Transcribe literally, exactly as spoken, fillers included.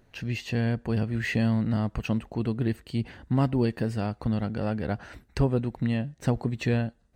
Oczywiście pojawił się na początku dogrywki Madueke za Conora Gallaghera. To według mnie całkowicie